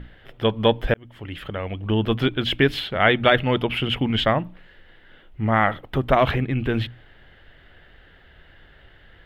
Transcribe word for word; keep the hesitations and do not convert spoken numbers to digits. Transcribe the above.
Dat, dat heb ik voor lief genomen. Ik bedoel, dat het spits, hij blijft nooit op zijn schoenen staan. Maar totaal geen intensiteit.